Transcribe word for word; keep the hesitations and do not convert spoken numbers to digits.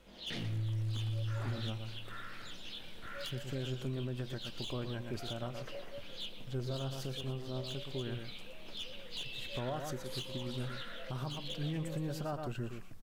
Dobra. Czuję, że to nie będzie tak spokojnie jak jest teraz, że zaraz coś nas zaatakuje. Jakiś pałacyk taki widzę. Aha, to nie wiem, czy to nie jest ratusz już.